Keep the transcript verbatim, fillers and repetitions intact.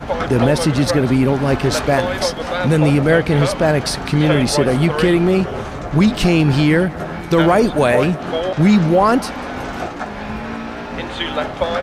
The message is going to be you don't like Hispanics. And then the American Hispanics community said, are you kidding me? We came here the right way. We want